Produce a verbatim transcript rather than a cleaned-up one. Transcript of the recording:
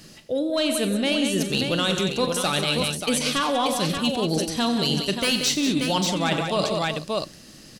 always amazes me when I do book signings is how often people will tell me that they too want to write a book.